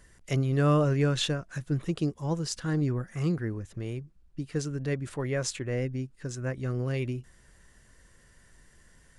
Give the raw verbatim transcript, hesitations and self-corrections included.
And you know, Alyosha, I've been thinking all this time you were angry with me because of the day before yesterday, because of that young lady.